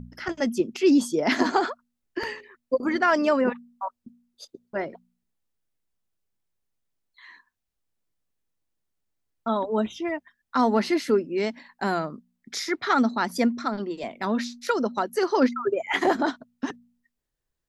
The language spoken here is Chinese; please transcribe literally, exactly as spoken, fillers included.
看得紧致一些。我不知道你有没有这种体会？嗯，我是啊，我是属于嗯，吃胖的话先胖脸，然后瘦的话最后瘦脸。